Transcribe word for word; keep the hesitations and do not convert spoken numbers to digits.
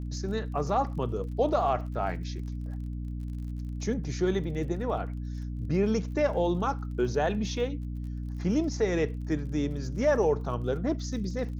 etkisini azaltmadı. O da arttı aynı şekilde. Çünkü şöyle bir nedeni var. Birlikte olmak özel bir şey. Film seyrettirdiğimiz diğer ortamların hepsi bize